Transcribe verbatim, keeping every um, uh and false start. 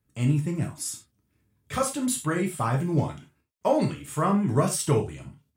anything else. Custom Spray five in one, only from Rust-Oleum.